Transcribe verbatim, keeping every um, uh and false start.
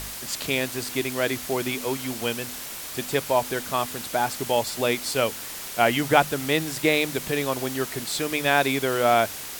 It's Kansas getting ready for the O U women to tip off their conference basketball slate. So uh, you've got the men's game, depending on when you're consuming that, either uh,